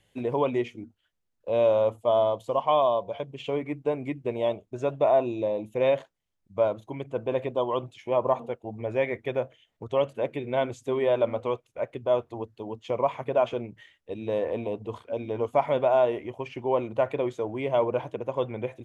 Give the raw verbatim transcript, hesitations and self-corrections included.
اللي هو اللي يشوي. آه، فبصراحة بحب الشوي جدا جدا يعني، بالذات بقى ال- الفراخ ب- بتكون متبلة كده، وقعد تشويها براحتك وبمزاجك كده، وتقعد تتأكد إنها مستوية. لما تقعد تتأكد بقى وت- وت- وتشرحها كده عشان ال- ال- الدخ... ال- الفحم بقى يخش جوه البتاع كده ويسويها، والريحة تبقى تاخد من ريحة